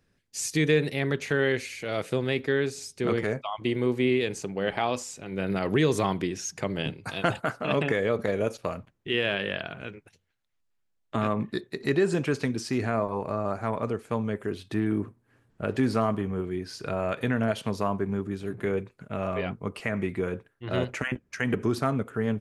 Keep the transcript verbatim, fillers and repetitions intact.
student amateurish uh, filmmakers doing a Okay. zombie movie in some warehouse, and then uh, real zombies come in. And Okay, okay, that's fun. yeah, yeah, and, and Um, it, it is interesting to see how uh, how other filmmakers do uh, do zombie movies. Uh, international zombie movies are good, yeah. um, or can be good. Uh, hmm Train Train to Busan, the Korean